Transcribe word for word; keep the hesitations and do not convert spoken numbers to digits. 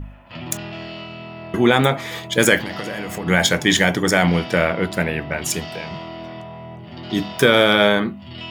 hullámnak, és ezeknek az előfordulását vizsgáltuk az elmúlt ötven évben szintén. Itt